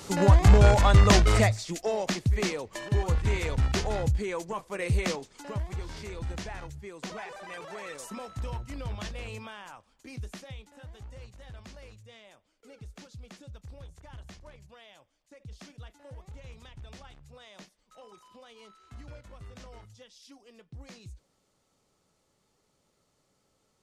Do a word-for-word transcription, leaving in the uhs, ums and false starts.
Want more? Unload text, you all can feel. Raw deal, you all peel, run for the hills, run for your shield, the battlefields, blasting their will. Smoke dog, you know my name out. Be the same till the day that I'm laid down. Niggas push me to the point, gotta spray round. Take a street like for a game, acting like clowns. Always playing, you ain't busting off, just shooting the breeze.